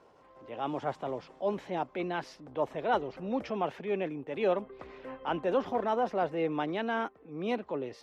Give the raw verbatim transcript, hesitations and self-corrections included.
Llegamos hasta los once, apenas doce grados, mucho más frío en el interior, ante dos jornadas, las de mañana miércoles